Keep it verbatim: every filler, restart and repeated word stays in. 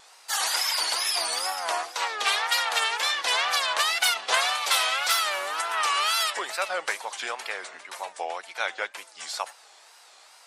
歡迎收聽美國之音嘅粵語廣播，而家係一月二十。